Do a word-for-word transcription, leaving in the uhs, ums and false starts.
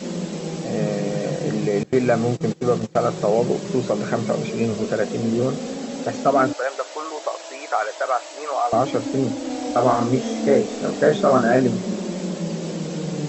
الفيلا ممكن تبقى من ثلاث طوابق توصل ل خمسة وعشرين وثلاثين مليون، بس طبعا الكلام ده كله تقسيط على سبع سنين وعلى عشر سنين، طبعا مش كاش، لو كاش طبعا اقل من كده.